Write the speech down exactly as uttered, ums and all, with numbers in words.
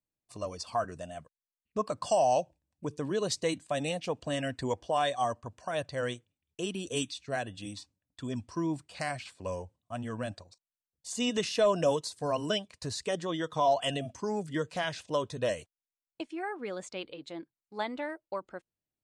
flow is harder than ever. Book a call with the Real Estate Financial Planner to apply our proprietary eighty-eight strategies to improve cash flow on your rentals. See the show notes for a link to schedule your call and improve your cash flow today. If you're a real estate agent, lender, or professional,